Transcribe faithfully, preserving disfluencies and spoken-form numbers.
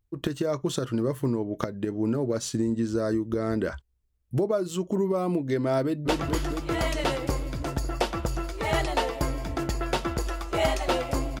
Kutte kyakusatu ne bafuna obukadde buna obwa siringi za Uganda. Bo bazzukulu ba Mugema abedde